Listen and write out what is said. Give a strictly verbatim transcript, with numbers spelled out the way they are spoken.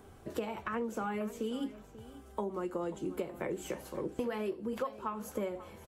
get anxiety, oh my god, you get very stressful. Anyway, we got past it.